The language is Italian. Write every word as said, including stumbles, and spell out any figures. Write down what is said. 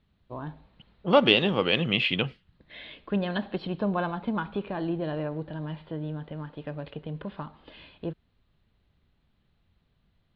eh. Va bene, va bene, mi fido. Quindi è una specie di tombola matematica, l'idea l'aveva avuta la maestra di matematica qualche tempo fa e